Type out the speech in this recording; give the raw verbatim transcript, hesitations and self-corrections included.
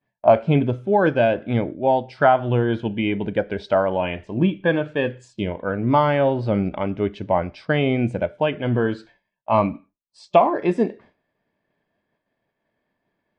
uh, came to the fore that, you know, while travelers will be able to get their Star Alliance Elite benefits, you know, earn miles on, on Deutsche Bahn trains that have flight numbers, um, Star isn't